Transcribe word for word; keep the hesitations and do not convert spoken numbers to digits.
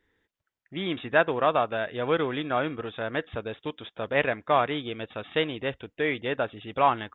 Viimsi täduradade ja Võru linna ümbruse metsades tutvustab R M K riigimetsas seni tehtud töid ja edasisi plaane.